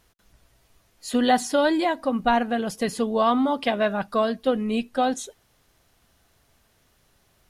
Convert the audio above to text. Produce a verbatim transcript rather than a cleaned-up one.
Sulla soglia comparve lo stesso uomo che aveva colto Nichols.